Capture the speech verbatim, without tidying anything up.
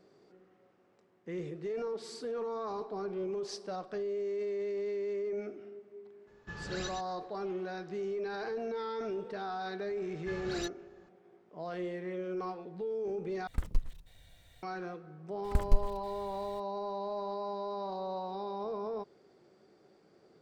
اهدنا الصراط المستقيم صراط الذين أنعمت عليهم غير المغضوب ولا الضالين.